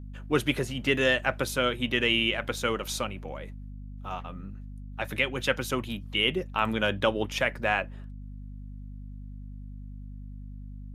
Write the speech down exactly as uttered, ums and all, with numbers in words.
was because he did a episode. He did a episode of Sonny Boy. Um, I forget which episode he did. I'm gonna double check that.